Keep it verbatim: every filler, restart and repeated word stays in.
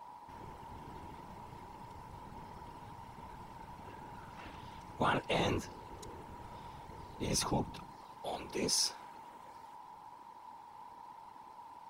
One end is hooked on this